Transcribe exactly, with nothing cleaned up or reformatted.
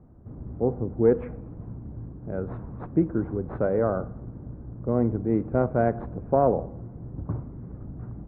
both of which, as speakers would say, are going to be tough acts to follow.